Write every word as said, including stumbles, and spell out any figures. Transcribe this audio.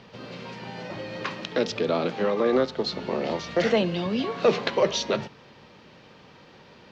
Let's get out of here, Elaine. Let's go somewhere else. Do they know you? Of course not.